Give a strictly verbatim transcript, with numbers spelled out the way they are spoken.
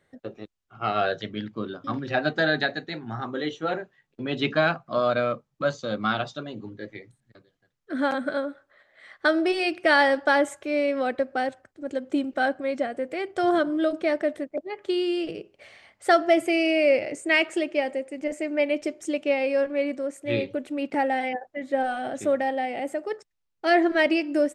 थे। हाँ जी बिल्कुल, हम ज्यादातर जाते थे महाबलेश्वर, इमेजिका, और बस महाराष्ट्र में ही घूमते थे ज्यादातर। हाँ हाँ। हम भी एक आ, पास के वाटर पार्क मतलब थीम पार्क में जाते थे, तो हम लोग क्या करते थे ना कि सब वैसे स्नैक्स लेके आते थे। जैसे मैंने चिप्स लेके आई और मेरी दोस्त ने जी कुछ मीठा लाया, फिर आ, जी सोडा लाया, ऐसा कुछ। और हमारी एक दोस्त